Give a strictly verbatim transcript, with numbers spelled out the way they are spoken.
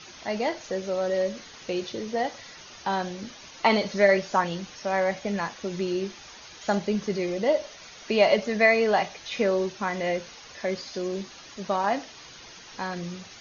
I guess. There's a lot of beaches there. Um, and it's very sunny, so I reckon that could be something to do with it. But yeah, it's a very like chill kind of coastal vibe. Um,